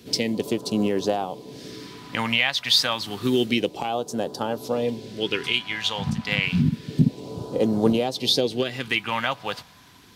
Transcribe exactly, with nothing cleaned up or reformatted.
ten to fifteen years out. And when you ask yourselves, well, who will be the pilots in that time frame? Well, they're eight years old today. And when you ask yourselves, what have they grown up with?